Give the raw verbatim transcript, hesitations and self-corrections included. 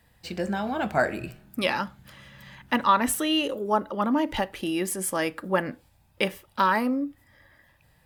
She does not want to party. Yeah. And honestly, one one of my pet peeves is like when if I'm